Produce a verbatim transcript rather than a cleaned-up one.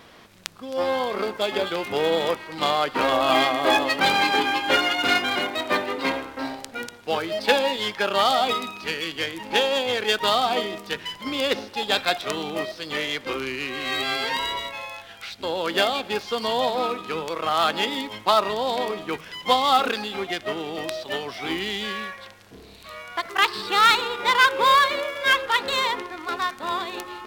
Гордая любовь моя. Пойте, играйте, ей передайте, вместе я хочу с ней быть. Что я весною, ранней порою в армию еду служить. Так прощай, дорогой, наш боец молодой,